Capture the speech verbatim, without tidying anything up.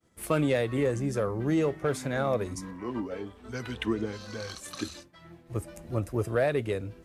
Funny ideas. These are real personalities. Oh, I love it when I'm nasty. With, with, with Ratigan,